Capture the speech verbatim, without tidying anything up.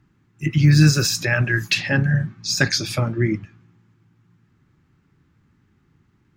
It uses a standard tenor saxophone reed.